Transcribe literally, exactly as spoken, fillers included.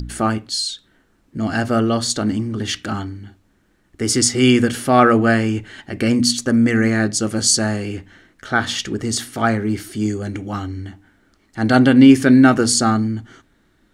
fights, nor ever lost an English gun. This is he that far away, against the myriads of Assaye, clashed with his fiery few and won. And underneath another sun,